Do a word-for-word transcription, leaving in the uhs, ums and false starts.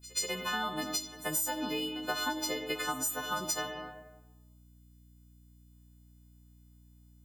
To the empowerment from Cindy, the hunted becomes the hunter.